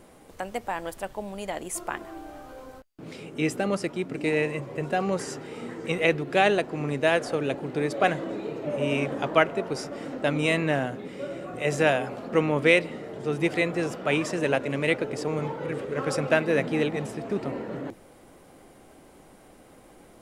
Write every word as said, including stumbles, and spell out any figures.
importante para nuestra comunidad hispana. Y estamos aquí porque intentamos educar a la comunidad sobre la cultura hispana. Y aparte, pues también uh, es uh, promover los diferentes países de Latinoamérica que son representantes de aquí del instituto.